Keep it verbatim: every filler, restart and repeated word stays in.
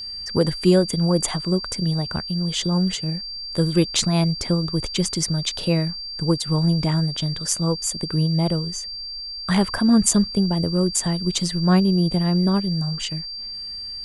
where the fields and woods have looked to me like our English Loamshire, the rich land tilled with just as much care, the woods rolling down the gentle slopes of the green meadows. I have come on something by the roadside which has reminded me that I am not in Loamshire.